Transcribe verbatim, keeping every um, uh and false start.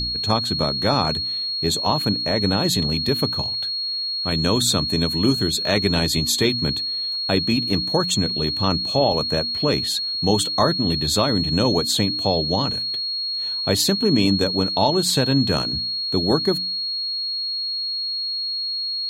that talks about God is often agonizingly difficult. I know something of Luther's agonizing statement, "I beat importunately upon Paul at that place, most ardently desiring to know what Saint Paul wanted." I simply mean that when all is said and done, the work of